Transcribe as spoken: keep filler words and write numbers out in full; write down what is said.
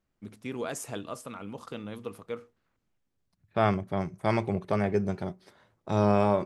بكتير واسهل اصلا على المخ انه يفضل فاكرها. فاهمك فاهم فاهمك ومقتنع جدا كمان.